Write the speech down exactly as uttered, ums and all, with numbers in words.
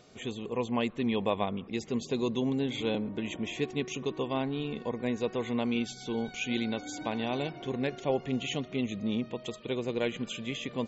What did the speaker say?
się z rozmaitymi obawami. Jestem z tego dumny, że byliśmy świetnie przygotowani, organizatorzy na miejscu przyjęli nas wspaniale. Tournée trwało pięćdziesiąt pięć dni, podczas którego zagraliśmy trzydzieści koncertów